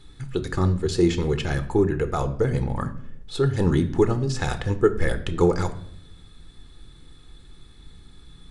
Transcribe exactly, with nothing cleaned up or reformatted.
After the conversation which I have quoted about Barrymore, Sir Henry put on his hat and prepared to go out.